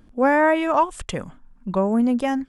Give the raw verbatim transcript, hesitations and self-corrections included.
Where are you off to? Going again?